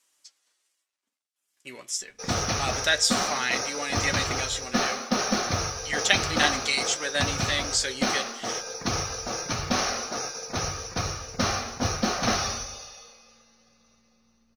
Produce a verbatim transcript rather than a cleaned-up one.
He wants to. Uh, but that's fine. Do you want do you have anything else you want to do? You're technically not engaged with anything, so you could...